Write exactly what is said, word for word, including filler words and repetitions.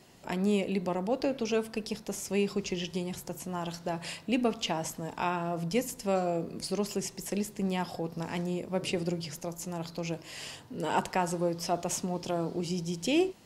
Они либо работают уже в каких-то своих учреждениях, стационарах, да, либо в частные. А в детство взрослые специалисты неохотно. Они вообще в других стационарах тоже отказываются от осмотра УЗИ детей.